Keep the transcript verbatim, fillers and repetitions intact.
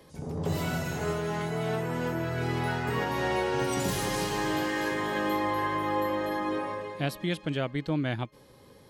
S P S Punjabi ਤੋਂ ਮੈਂ ਹਾਂ